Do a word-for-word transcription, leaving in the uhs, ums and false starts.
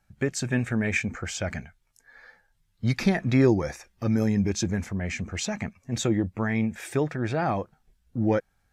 bits of information per second. You can't deal with a million bits of information per second. And so your brain filters out what